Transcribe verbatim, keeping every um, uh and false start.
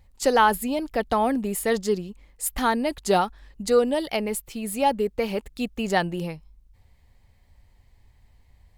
Chalazion ਕਟਾਉਣ ਦੀ surgery ਸਥਾਨਕ ਜਾਂ general anaesthesia ਦੇ ਤਹਿਤ ਕੀਤੀ ਜਾਂਦੀ ਹੈ।